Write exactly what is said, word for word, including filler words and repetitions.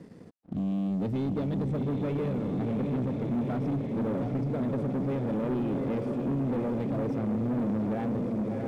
Mm, definitivamente fue Pro Player, a mí me parece que es muy fácil, pero físicamente fue Pro Player de LoL es un dolor de cabeza muy, muy grande.